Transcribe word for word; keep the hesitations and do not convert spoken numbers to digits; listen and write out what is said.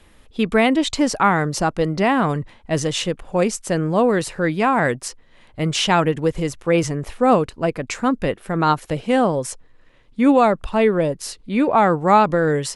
He brandished his arms up and down as a ship hoists and lowers her yards, and shouted with his brazen throat like a trumpet from off the hills, "You are pirates! You are robbers!